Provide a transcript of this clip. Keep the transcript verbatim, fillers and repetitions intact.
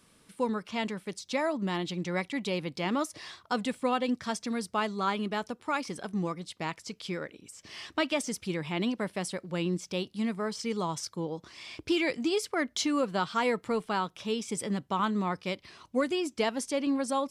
Former Cantor Fitzgerald Managing Director David Damos of defrauding customers by lying about the prices of mortgage-backed securities. My guest is Peter Henning, a professor at Wayne State University Law School. Peter, these were two of the higher-profile cases in the bond market. Were these devastating results